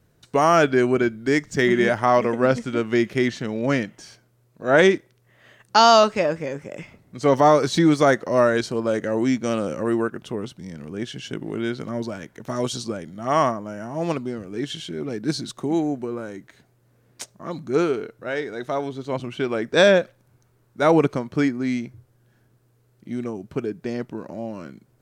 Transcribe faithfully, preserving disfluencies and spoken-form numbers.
responded would have dictated how the rest of the vacation went, right? Oh, okay, okay, okay. So if I, she was like, all right, so like, are we gonna, are we working towards being in a relationship with this? And I was like, if I was just like, nah, like I don't want to be in a relationship. Like this is cool, but like, I'm good, right? Like if I was just on some shit like that, that would have completely, you know, put a damper on